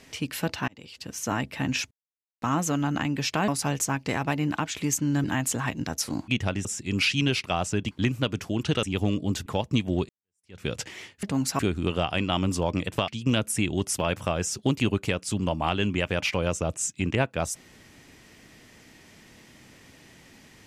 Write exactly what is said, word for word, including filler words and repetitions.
Politik verteidigt. Es sei kein Spar, sondern ein Gestalthaushalt, sagte er bei den abschließenden Einzelheiten dazu. Digitalisierung in Schiene, Straße. Die Lindner betonte, dass Regierung und Rekordniveau wird. Für höhere Einnahmen sorgen etwa steigender C O zwei Preis und die Rückkehr zum normalen Mehrwertsteuersatz in der Gast.